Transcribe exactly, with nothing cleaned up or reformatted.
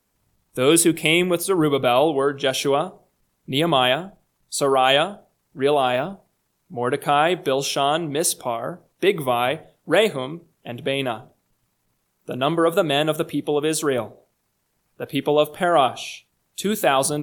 Those who came with Zerubbabel were Jeshua, Nehemiah, Sariah, Realiah, Mordecai, Bilshan, Mispar, Bigvai, Rehum, and Baanah. The number of the men of the people of Israel, the people of Parash, two thousand